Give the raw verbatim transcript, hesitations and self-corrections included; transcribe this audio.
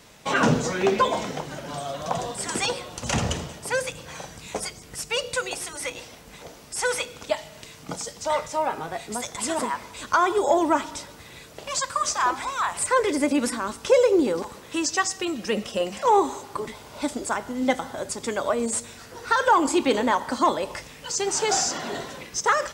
Door. Susie? Susie? S speak to me, Susie. Susie. Yeah. It's, it's, all, it's all right, Mother. Mother Susie. Right. Are you all right? Yes, of course I am. It sounded as if he was half killing you. He's just been drinking. Oh, good heavens, I've never heard such a noise. How long's he been an alcoholic? Since his stag